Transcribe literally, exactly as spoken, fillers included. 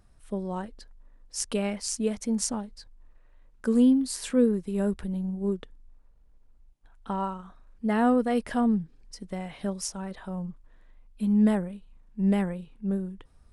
for light, scarce yet in sight, gleams through the opening wood. Ah, now they come to their hillside home in merry, merry mood.